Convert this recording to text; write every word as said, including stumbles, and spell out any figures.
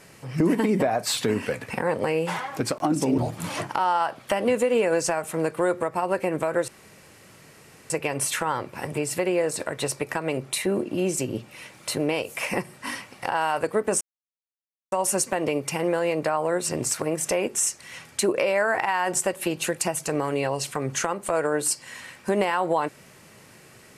Who would be that stupid? Apparently. It's unbelievable. Uh, that new video is out from the group Republican Voters Against Trump, and these videos are just becoming too easy to make. uh, the group is also spending ten million dollars in swing states to air ads that feature testimonials from Trump voters who now want